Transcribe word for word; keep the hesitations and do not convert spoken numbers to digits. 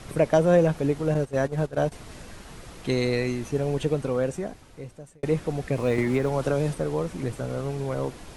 fracasos de las películas de hace años atrás que hicieron mucha controversia, estas series como que revivieron otra vez Star Wars y le están dando un nuevo